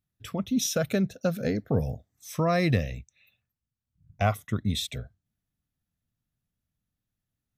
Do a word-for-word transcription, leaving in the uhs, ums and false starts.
twenty-second of April, Friday, after Easter.